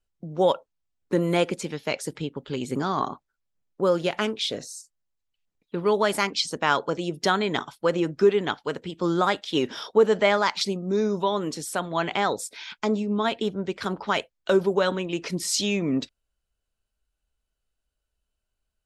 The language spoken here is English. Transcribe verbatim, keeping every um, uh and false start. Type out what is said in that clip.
what the negative effects of people pleasing are. Well, you're anxious. You're always anxious about whether you've done enough, whether you're good enough, whether people like you, whether they'll actually move on to someone else. And you might even become quite overwhelmingly consumed